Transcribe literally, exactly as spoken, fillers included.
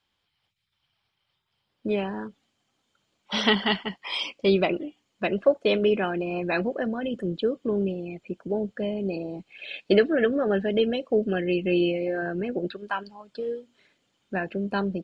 Dạ. Thì Vạn Vạn Phúc thì em đi rồi nè, Vạn Phúc em mới đi tuần trước luôn nè, thì cũng ok nè. Thì đúng là đúng là mình phải đi mấy khu mà rì rì ờ, mấy quận trung tâm thôi chứ vào trung tâm thì